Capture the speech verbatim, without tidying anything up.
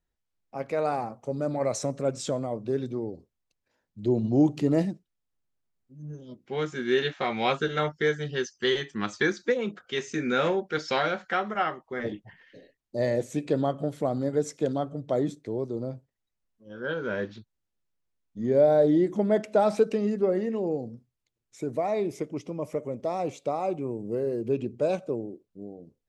aquela comemoração tradicional dele do, do Muque, né? A pose dele famosa ele não fez em respeito, mas fez bem, porque senão o pessoal ia ficar bravo com ele. É, se queimar com o Flamengo é se queimar com o país todo, né? É verdade. E aí, como é que tá? Você tem ido aí no. Você vai, você costuma frequentar estádio, ver, ver de perto o, o-